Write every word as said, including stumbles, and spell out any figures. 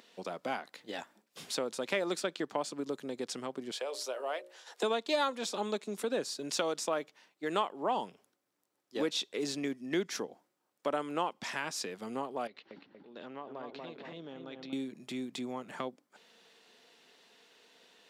well, that back. Yeah. So it's like, hey, it looks like you're possibly looking to get some help with your sales. Is that right? They're like, yeah, I'm just, I'm looking for this. And so it's like, you're not wrong, yep. which is new, neutral, but I'm not passive. I'm not like, I'm not I'm like, not hey, like, hey, man, like, do you, do you, do you want help?